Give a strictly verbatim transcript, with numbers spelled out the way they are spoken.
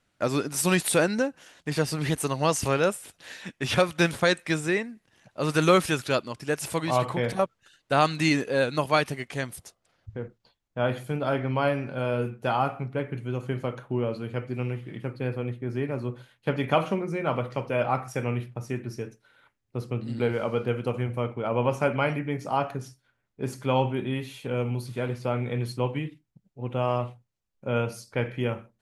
Also, es ist noch nicht zu Ende. Nicht, dass du mich jetzt nochmal spoilerst. Ich habe den Fight gesehen. Also, der läuft jetzt gerade noch. Die letzte Folge, die ich Ah, geguckt okay. habe, da haben die äh, noch weiter gekämpft. Okay. Ja, ich finde allgemein, äh, der Arc mit Blackbeard wird auf jeden Fall cool. Also ich habe den noch nicht, ich habe den jetzt noch nicht gesehen. Also ich habe den Kampf schon gesehen, aber ich glaube, der Arc ist ja noch nicht passiert bis jetzt. Das mit Mhm. Blackbeard, aber der wird auf jeden Fall cool. Aber was halt mein Lieblings-Arc ist, ist, glaube ich, äh, muss ich ehrlich sagen, Enies Lobby oder äh, Skypiea.